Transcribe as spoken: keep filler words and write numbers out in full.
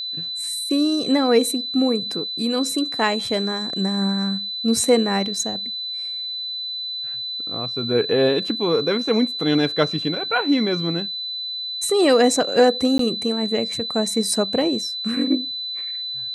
Sim, não, esse muito. E não se encaixa na, na, no cenário, sabe? Nossa, de- é tipo, deve ser muito estranho, né? Ficar assistindo. É pra rir mesmo, né? Sim, eu, essa, eu tem, tem live action que eu assisto só pra isso.